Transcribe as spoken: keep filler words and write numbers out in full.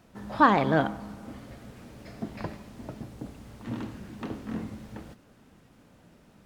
快乐。